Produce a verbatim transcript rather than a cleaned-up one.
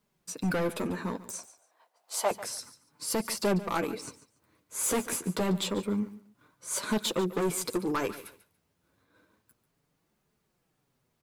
engraved on the helmets. Six. Six dead bodies. Six dead children. Such a waste of life.